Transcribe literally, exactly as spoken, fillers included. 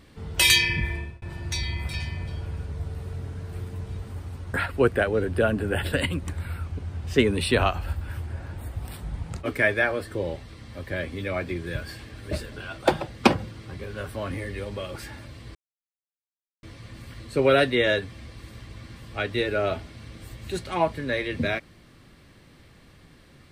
what that would have done to that thing. See you in the shop. Okay, that was cool. Okay, you know I do this. Let me set that. I got enough on here to do them both. So what I did, I did uh, just alternated back.